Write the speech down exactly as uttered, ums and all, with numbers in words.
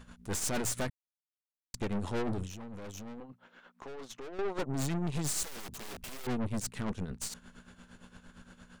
The satisfaction of getting hold of Jean Valjean caused all that was in his soul to appear in his countenance.